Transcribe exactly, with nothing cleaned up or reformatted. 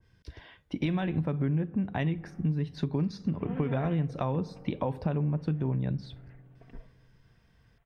Die ehemaligen Verbündeten einigten sich zugunsten Bulgariens aus die Aufteilung Mazedoniens.